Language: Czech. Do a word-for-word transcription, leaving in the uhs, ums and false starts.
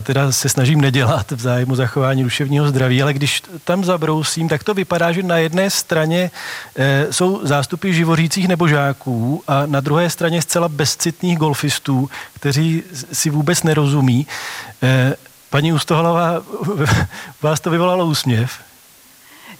teda se snažím nedělat v zájmu zachování duševního zdraví, ale když tam zabrousím, tak to vypadá, že na jedné straně e, jsou zástupy živořících nebožáků a na druhé straně zcela bezcitných golfistů, kteří si vůbec nerozumí. E, paní Ústohalová, vás to vyvolalo úsměv?